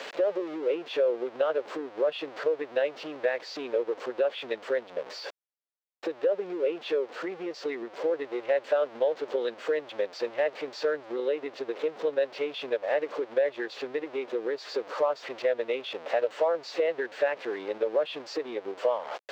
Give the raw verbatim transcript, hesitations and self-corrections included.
W H O would not approve Russian COVID nineteen vaccine over production infringements. The W H O previously reported it had found multiple infringements and had concerns related to the implementation of adequate measures to mitigate the risks of cross-contamination at a farm standard factory in the Russian city of Ufa.